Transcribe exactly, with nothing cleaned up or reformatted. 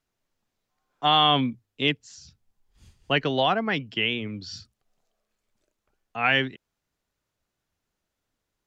Um, it's like a lot of my games. I